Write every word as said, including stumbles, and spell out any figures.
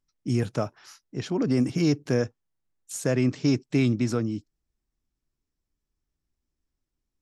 írta. És valahogy én hét szerint hét tény bizonyít